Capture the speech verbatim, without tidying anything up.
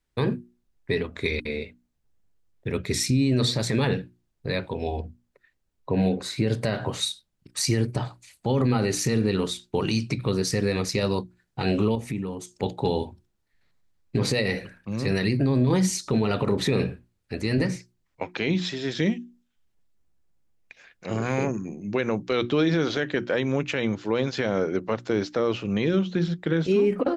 pero que, pero que sí nos hace mal. O sea, como, como cierta, cos- cierta forma de ser de los políticos, de ser demasiado anglófilos, poco, no sé, se Mm, analiza- no, no es como la corrupción, ¿entiendes? ok, sí, sí, sí. Ah, Ujú. bueno, pero tú dices, o sea, que hay mucha influencia de parte de Estados Unidos, dices, ¿crees Y tú?